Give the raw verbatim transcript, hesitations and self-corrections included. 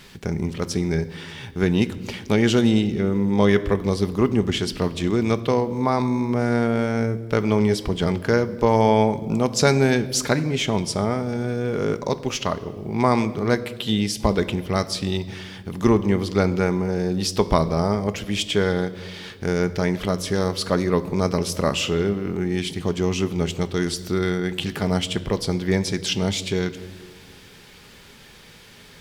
ten inflacyjny wynik. No jeżeli moje prognozy w grudniu by się sprawdziły, no to mam pewną niespodziankę, bo no ceny w skali miesiąca odpuszczają. Mam lekki spadek inflacji w grudniu względem listopada. Oczywiście ta inflacja w skali roku nadal straszy. Jeśli chodzi o żywność, no to jest kilkanaście procent więcej, trzynaście